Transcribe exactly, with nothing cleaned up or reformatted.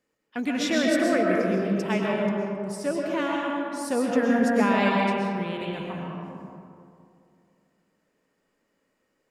I'm going to share a story with you entitled The SoCal Sojourner's Guide to Creating a Home.